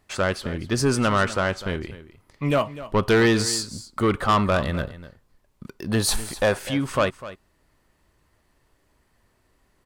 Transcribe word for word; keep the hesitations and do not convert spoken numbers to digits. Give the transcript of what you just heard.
martial arts movie. This isn't a martial arts movie. No. But there is good combat in it. There's a few fights.